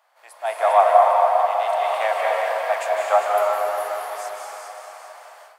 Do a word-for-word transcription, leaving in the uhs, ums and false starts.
This may go up, and you need to be careful, make sure you don't move.